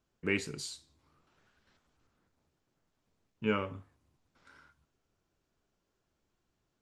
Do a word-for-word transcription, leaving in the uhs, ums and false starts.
basis. Yeah.